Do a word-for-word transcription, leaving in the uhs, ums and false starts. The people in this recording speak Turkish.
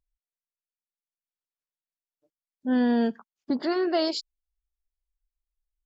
Hmm, fikrini değiş